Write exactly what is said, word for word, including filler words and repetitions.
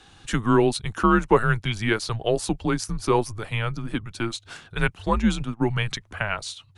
Two girls, encouraged by her enthusiasm, also place themselves in the hands of the hypnotist and then plunges into the romantic past.